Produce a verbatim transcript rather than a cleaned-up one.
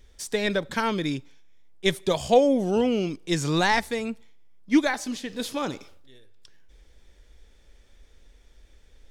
stand-up comedy, if the whole room is laughing, you got some shit that's funny.